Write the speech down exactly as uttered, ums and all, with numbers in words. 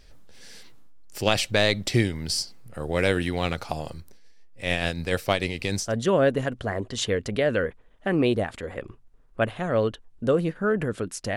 flesh bag tombs, or whatever you want to call them. And they're fighting against a joy they had planned to share together and made after him. But Harold, though he heard her footsteps,